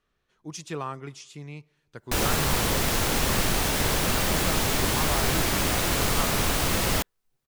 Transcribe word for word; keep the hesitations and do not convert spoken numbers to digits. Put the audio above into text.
Učiteľa angličtiny, takú